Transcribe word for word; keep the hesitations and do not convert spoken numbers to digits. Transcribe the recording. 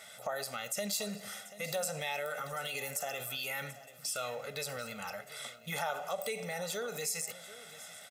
requires my attention. It doesn't matter. I'm running it inside of V M, so it doesn't really matter. You have Update Manager. This is